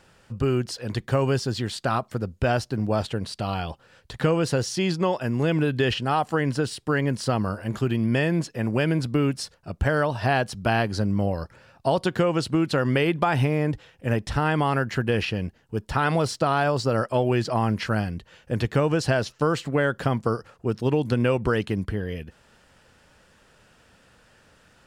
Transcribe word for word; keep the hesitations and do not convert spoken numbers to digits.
boots, and Tecovas is your stop for the best in Western style. Tecovas has seasonal and limited edition offerings this spring and summer, including men's and women's boots, apparel, hats, bags, and more. All Tecovas boots are made by hand in a time-honored tradition with timeless styles that are always on trend. And Tecovas has first wear comfort with little to no break-in period.